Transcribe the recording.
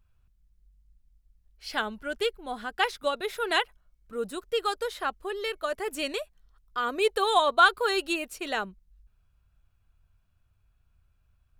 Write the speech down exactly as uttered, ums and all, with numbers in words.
সাম্প্রতিক মহাকাশ গবেষণার প্রযুক্তিগত সাফল্যের কথা জেনে আমি তো অবাক হয়ে গিয়েছিলাম!